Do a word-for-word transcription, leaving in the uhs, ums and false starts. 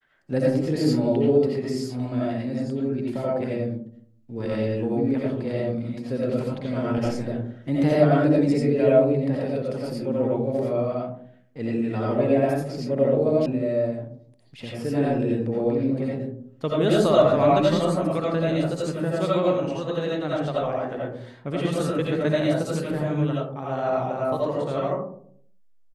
لازم تدرس الموضوع وتدرس هما الناس دول بيدفعوا كام، والبوابين بياخدوا كام، انت تقدر تاخد كام على العكس ده. انت هيبقى عندك ميزه كبيره قوي ان انت هتقدر تفصل بره وجوه. فالعربيه اللي عايز تفصل بره وجوه مش هيغسلها البوابين وكده. طب يا اسطى، انت ما عندكش مثلا افكار تانية استثمر فيها؟ سيبك بقى من المشروع ده، كده كده هنشتغل عليه. مفيش مثلا فكره تانية استثمر فيها مبلغ على على فتره قصيره؟